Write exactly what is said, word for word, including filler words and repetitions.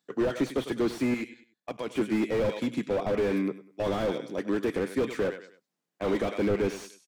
We were actually supposed to go see a bunch of the A L P people out in Long Island. Like, we were taking a field trip, and we got the notice